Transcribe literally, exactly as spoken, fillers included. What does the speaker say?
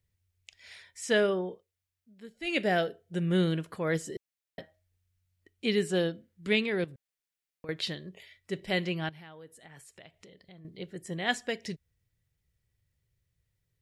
So the thing about the moon, of course, is that it is a bringer of fortune, depending on how it's aspected. And if it's an aspect to